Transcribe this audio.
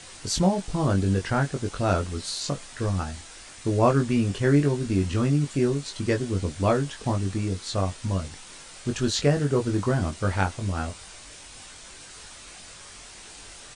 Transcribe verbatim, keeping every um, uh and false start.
The small pond in the track of the cloud was sucked dry, the water being carried over the adjoining fields together with a large quantity of soft mud, which was scattered over the ground for half a mile.